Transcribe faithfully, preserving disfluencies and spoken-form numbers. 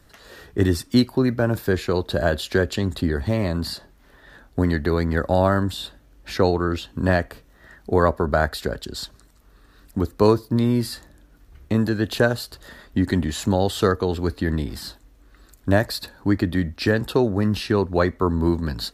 It is equally beneficial to add stretching to your hands when you're doing your arms, shoulders, neck, or upper back stretches. With both knees into the chest, you can do small circles with your knees. Next, we could do gentle windshield wiper movements